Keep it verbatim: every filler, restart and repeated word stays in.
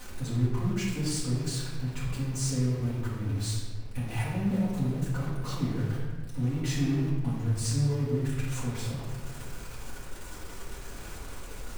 As we approached the Sphinx, we took in sail and cruise, and having at length got clear, lay to under a single reefed foresail.